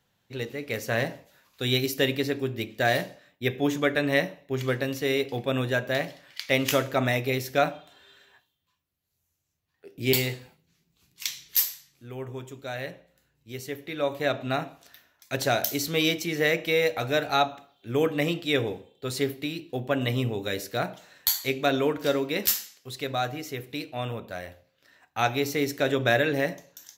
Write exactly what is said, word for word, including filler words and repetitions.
देख लेते हैं कैसा है। तो ये इस तरीके से कुछ दिखता है। ये पुश बटन है, पुश बटन से ओपन हो जाता है। टेन शॉट का मैग है इसका। ये लोड हो चुका है। ये सेफ्टी लॉक है अपना। अच्छा, इसमें ये चीज़ है कि अगर आप लोड नहीं किए हो तो सेफ्टी ओपन नहीं होगा इसका। एक बार लोड करोगे उसके बाद ही सेफ्टी ऑन होता है। आगे से इसका जो बैरल है